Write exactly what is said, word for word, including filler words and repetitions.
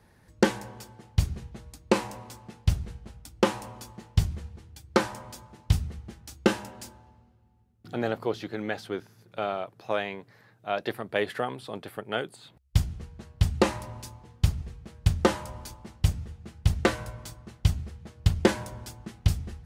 And then, of course, you can mess with uh, playing uh, different bass drums on different notes.